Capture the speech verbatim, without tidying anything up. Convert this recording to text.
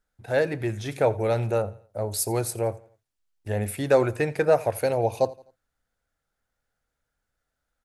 متهيألي بلجيكا وهولندا او سويسرا. يعني في دولتين كده حرفيا هو خط.